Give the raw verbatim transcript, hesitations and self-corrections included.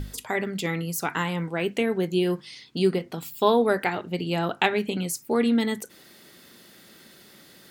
postpartum journey, so I am right there with you. You get the full workout video. Everything is forty minutes